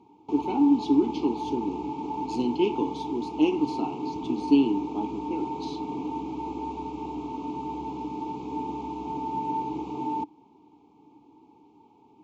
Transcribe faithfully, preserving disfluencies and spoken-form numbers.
The family's original surname, Zandegos, was anglicized to Zane by her parents.